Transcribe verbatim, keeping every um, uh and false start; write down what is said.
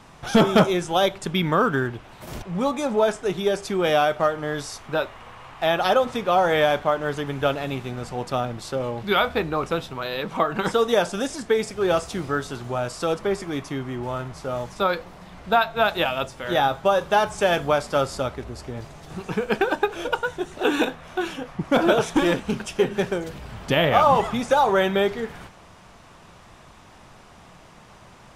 is like to be murdered. We'll give Wes that he has two A I partners. That, and I don't think our A I partner has even done anything this whole time. So, dude, I've paid no attention to my A I partner. So yeah, so this is basically us two versus Wes. So it's basically a two v one. So, so that that yeah, that's fair. Yeah, but that said, Wes does suck at this game. Just kidding, dude. Damn. Oh, peace out, Rainmaker.